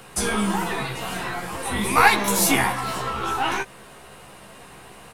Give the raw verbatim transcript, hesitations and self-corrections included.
Mic check!